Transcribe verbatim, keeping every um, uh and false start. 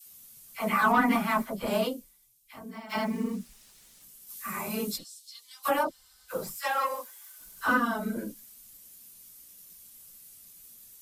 an hour and a half a day, and then I just didn't know what else to do. So, um,